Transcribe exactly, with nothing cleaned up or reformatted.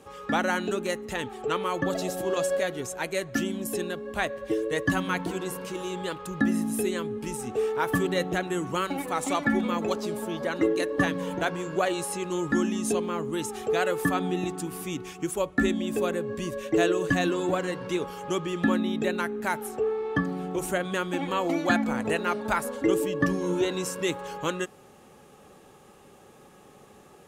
but I no get time. Now my watch is full of schedules. I get dreams in the pipe. The time I kill is killing me. I'm too busy to say I'm busy. I feel that time they run fast, so I put my watch in fridge. I no get time. That be why you see no rollies on my wrist. Got a family to feed. You for pay me for the beef. Hello, hello, what a deal. No be money, then I cut. No friend me, I'm in my wiper. Then I pass. No fi do any snake on the